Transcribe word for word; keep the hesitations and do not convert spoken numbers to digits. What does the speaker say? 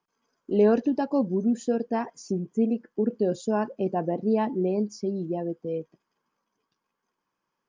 Lehortutako burusorta zintzilik urte osoan eta berria lehen sei hilabeteetan.